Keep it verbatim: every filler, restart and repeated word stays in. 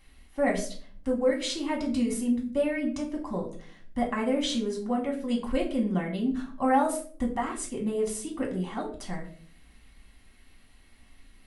First, the work she had to do seemed very difficult, but either she was wonderfully quick in learning, or else the basket may have secretly helped her.